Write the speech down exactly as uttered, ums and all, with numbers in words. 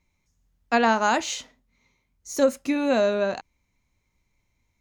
à l'arrache. Sauf que... Euh,